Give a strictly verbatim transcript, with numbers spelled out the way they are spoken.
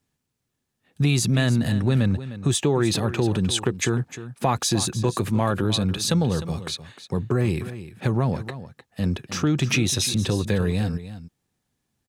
These men and women, whose stories are told in Scripture, Fox's Book of Martyrs and similar books, were brave, heroic, and true to Jesus until the very end.